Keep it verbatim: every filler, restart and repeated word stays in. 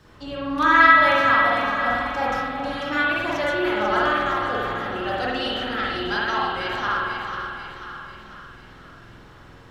อิ่มมากเลยค่ะเลยค่ะประทับใจที่นี่มากไม่เคยเจอที่ไหนแบบว่าราคาถูกขนาดนี้แล้วก็ดีขนาดนี้มาก่อนเลยค่ะ